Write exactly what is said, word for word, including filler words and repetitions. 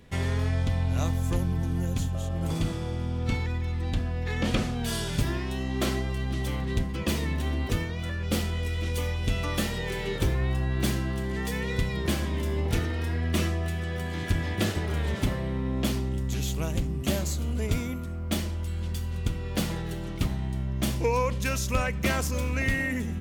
out from the restless night. You're just like gasoline, oh, just like gasoline.